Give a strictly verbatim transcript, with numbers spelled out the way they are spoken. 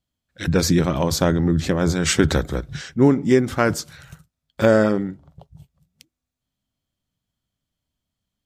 dass ihre Aussage möglicherweise erschüttert wird. Nun, jedenfalls, ähm,